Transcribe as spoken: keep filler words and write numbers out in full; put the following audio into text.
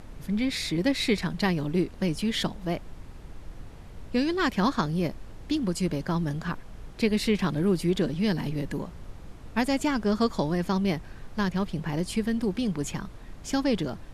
百分之十的市场占有率位居首位。由于辣条行业并不具备高门槛，这个市场的入局者越来越多。而在价格和口味方面，辣条品牌的区分度并不强，消费者